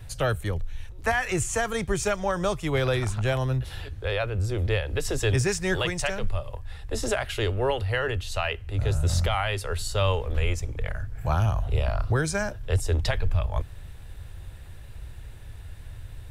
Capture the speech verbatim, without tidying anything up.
Starfield. That is seventy percent more Milky Way, ladies and gentlemen. They have it zoomed in. This is in is this near Lake Queenstown? Tekapo. This is actually a World Heritage Site because uh, the skies are so amazing there. Wow. Yeah. Where's that? It's in Tekapo.